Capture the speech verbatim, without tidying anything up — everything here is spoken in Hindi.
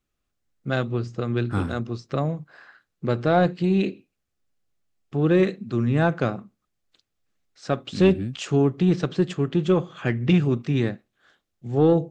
मैं पूछता हूँ, बिल्कुल हाँ। मैं पूछता हूँ। बता कि पूरे दुनिया का सबसे हम्म। छोटी सबसे छोटी जो हड्डी होती है वो